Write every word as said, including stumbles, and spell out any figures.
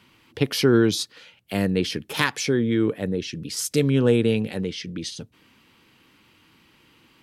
pictures, and they should capture you, and they should be stimulating, and they should be